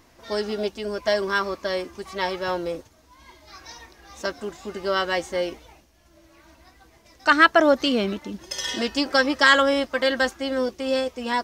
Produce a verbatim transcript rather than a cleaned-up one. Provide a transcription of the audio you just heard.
कोई भी मीटिंग होता है वहाँ होता है, कुछ नहीं गाँव में सब टूट फूट गया वैसे। कहाँ पर होती है मीटिंग? मीटिंग कभी काल वही पटेल बस्ती में होती है, तो यहाँ